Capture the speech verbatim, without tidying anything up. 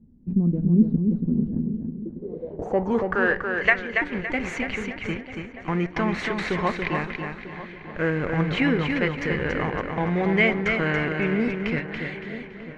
C'est-à-dire que là, j'ai une telle sécurité en étant sur ce roc-là, euh, en Dieu en fait, en, en mon être euh, unique.